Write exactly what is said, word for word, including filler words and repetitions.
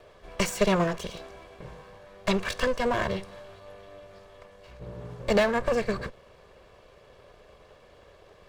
essere amati, è importante amare. Ed è una cosa che ho capito.